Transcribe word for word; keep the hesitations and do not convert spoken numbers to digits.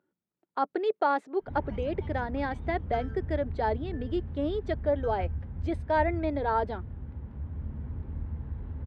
अपनी passbook update कराने आस्तै बैंक कर्मचारियें मिगी केईं चक्कर लोआए जिस कारण में नराज आं।